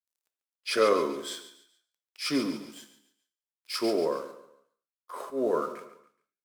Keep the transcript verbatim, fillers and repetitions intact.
chose, choose, chore, cord,